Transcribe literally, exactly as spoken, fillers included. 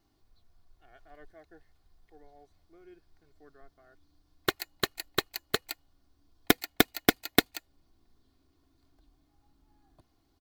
Alright, autococker, four balls loaded, and four dry fires.